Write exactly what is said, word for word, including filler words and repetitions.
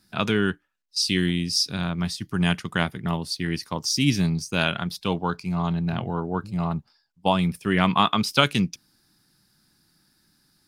other series, uh, my supernatural graphic novel series called Seasons that I'm still working on, and that we're working on volume three. I'm I'm stuck in